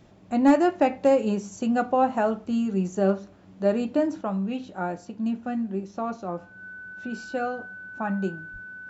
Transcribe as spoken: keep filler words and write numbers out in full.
Another factor is Singapore healthy reserves, the returns from which are significant source of fiscal funding.